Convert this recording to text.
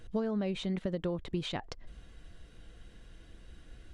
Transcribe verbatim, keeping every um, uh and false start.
Boyle motioned for the door to be shut.